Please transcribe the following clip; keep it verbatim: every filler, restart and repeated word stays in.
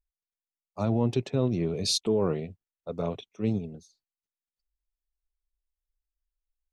I want to tell you a story about dreams.